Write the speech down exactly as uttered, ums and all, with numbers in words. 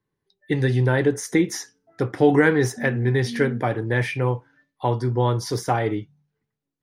In the United States, the program is administered by the National Audubon Society.